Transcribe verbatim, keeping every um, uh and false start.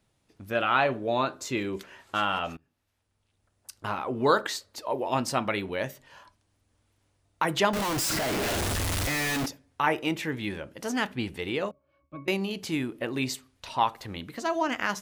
that I want to um, uh, work on somebody with, I jump on Skype and I interview them. It doesn't have to be video, but they need to at least talk to me because I want to ask